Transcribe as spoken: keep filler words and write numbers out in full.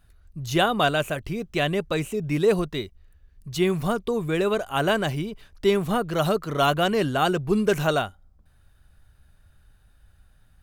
ज्या मालासाठी त्याने पैसे दिले होते, जेव्हा तो वेळेवर आला नाही तेव्हा ग्राहक रागाने लालबुंद झाला.